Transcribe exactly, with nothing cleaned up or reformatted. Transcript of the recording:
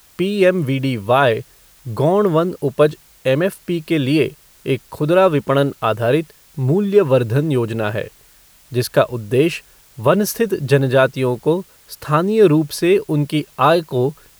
PMVDY गौण one उपज MFP के लिए एक खुदरा विपणन आधारित मूल्य वर्धन योजना है, जिसका उद्देश्य वन स्थित जनजातियों को स्थानीय रूप से उनकी आय को